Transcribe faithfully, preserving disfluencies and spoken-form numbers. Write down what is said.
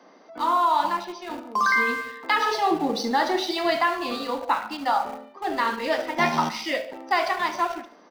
哦，纳税信用补习，纳税信用补习呢，就是因为当年有法定的困难，没有参加考试，在障碍消除